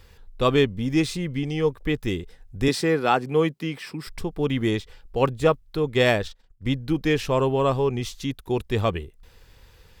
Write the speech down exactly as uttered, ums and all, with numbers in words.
তবে বিদেশি বিনিয়োগ পেতে দেশের রাজনৈতিক সুষ্ঠু পরিবেশ, পর্যাপ্ত গ্যাস, বিদ্যুতের সরবরাহ নিশ্চিত করতে হবে